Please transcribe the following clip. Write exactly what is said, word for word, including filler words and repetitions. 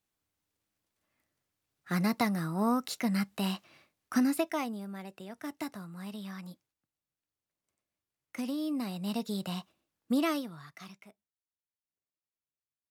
あなたが大きくなって、この世界に生まれてよかったと思えるように。クリーンなエネルギーで未来を明るく。